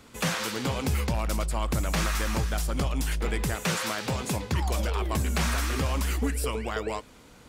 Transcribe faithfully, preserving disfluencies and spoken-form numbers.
Doing nothing, all them a talk and I one of them out, that's a nothing. No, they can't press my buttons, some pick on me, I have the book and me none. With some white walk.